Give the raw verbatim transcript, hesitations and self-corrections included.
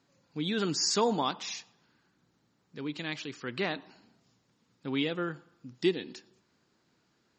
We use them so much that we can actually forget that we ever didn't.